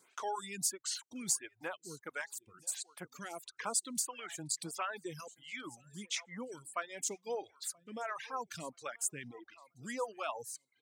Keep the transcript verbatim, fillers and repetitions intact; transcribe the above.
Corient's exclusive network of experts to craft custom solutions designed to help you reach your financial goals, no matter how complex they may be. Real wealth